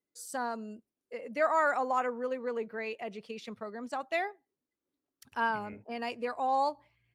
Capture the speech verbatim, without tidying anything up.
some, there are a lot of really, really great education programs out there. Um, mm-hmm. And I, they're all,